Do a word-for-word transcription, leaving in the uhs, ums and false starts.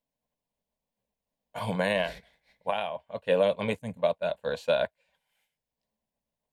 Oh man. Wow. Okay, let, let me think about that for a sec.